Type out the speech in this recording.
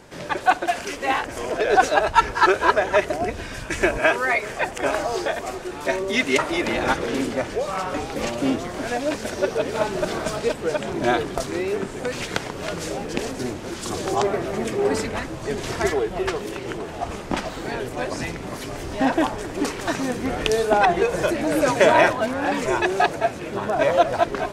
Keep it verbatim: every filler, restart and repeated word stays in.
Right. 一点一点啊，你看，嗯，啊，嗯，好。